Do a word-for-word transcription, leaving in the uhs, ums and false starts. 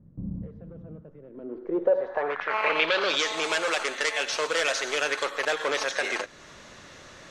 Esas dos anotaciones manuscritas están hechas por mi mano y es mi mano la que entrega el sobre a la señora de Cospedal con esas cantidades.